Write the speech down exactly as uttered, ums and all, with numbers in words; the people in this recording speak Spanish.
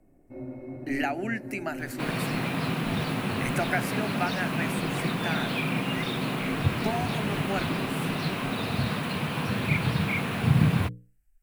la última resurrección. En esta ocasión van a resucitar todos los muertos